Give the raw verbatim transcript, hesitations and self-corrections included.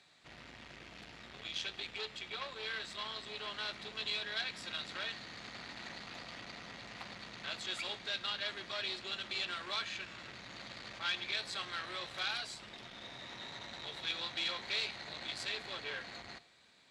We should be good to go here as long as we don't have too many other accidents, right? Let's just hope that not everybody is going to be in a rush and trying to get somewhere real fast. Hopefully we'll be okay. We'll be safe out here.